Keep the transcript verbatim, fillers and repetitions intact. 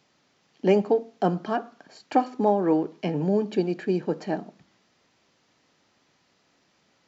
Lengkok Empat, Strathmore Road and Moon twenty three Hotel.